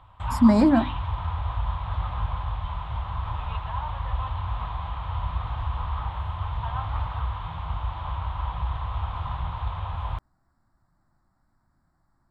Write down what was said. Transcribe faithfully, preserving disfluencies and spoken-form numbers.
Isso mesmo?